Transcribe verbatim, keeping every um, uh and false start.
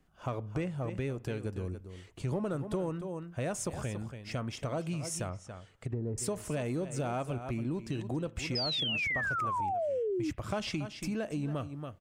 הרבה הרבה יותר גדול. כי רומן אנטון היה סוכן שהמשטרה גייסה כדי לאסוף ראיות זהב על פעילות ארגון הפשיעה של משפחת לוי. משפחה שהטילה אימה